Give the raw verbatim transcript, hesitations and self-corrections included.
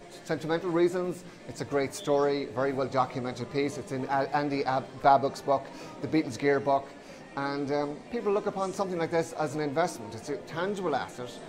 Sentimental reasons, it's a great story, very well documented piece. It's in Andy Babbock's book, The Beatles Gear book, and um, people look upon something like this as an investment. It's a tangible asset